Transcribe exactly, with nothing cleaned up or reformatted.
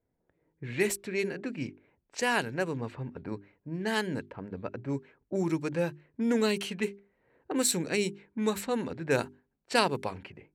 ꯔꯦꯁꯇꯨꯔꯦꯟꯠ ꯑꯗꯨꯒꯤ ꯆꯥꯅꯅꯕ ꯃꯐꯝ ꯑꯗꯨ ꯅꯥꯟꯅ ꯊꯝꯅꯕ ꯑꯗꯨ ꯎꯔꯨꯕꯗ ꯅꯨꯡꯉꯥꯏꯈꯤꯗꯦ ꯑꯃꯁꯨꯡ ꯑꯩ ꯃꯐꯝ ꯑꯗꯨꯗ ꯆꯥꯕ ꯄꯥꯝꯈꯤꯗꯦ꯫